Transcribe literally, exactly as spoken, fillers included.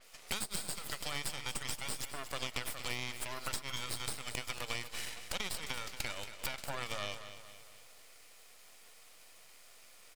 businesses have complaints and they treat business people fairly differently. Farmers doesn't necessarily give them relief. What do you say to, you know, that part of the